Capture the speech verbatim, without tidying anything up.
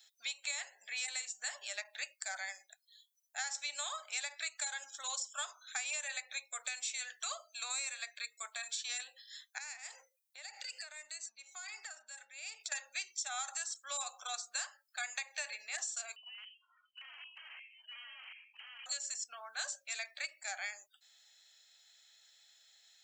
we can realize the electric current. As we know, electric current flows from higher electric potential to lower electric potential, and electric current is defined as the rate at which charges flow across the conductor in a circuit. This is known as electric current.